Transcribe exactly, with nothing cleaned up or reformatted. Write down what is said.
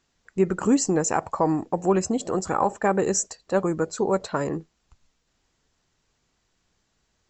Wir begrüßen das Abkommen, obwohl es nicht unsere Aufgabe ist, darüber zu urteilen.